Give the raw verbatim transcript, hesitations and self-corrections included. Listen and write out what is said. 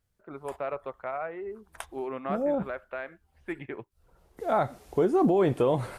que eles voltaram a tocar e o Not In The Lifetime seguiu. Ah, coisa boa então.